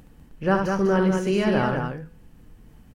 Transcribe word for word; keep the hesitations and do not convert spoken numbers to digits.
rationaliserar